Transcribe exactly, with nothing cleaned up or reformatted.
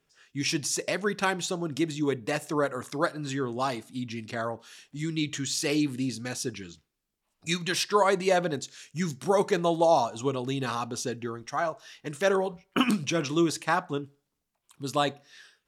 You should say, every time someone gives you a death threat or threatens your life, E. Jean Carroll, you need to save these messages. You've destroyed the evidence. You've broken the law, is what Alina Habba said during trial. And federal Judge Lewis Kaplan was like,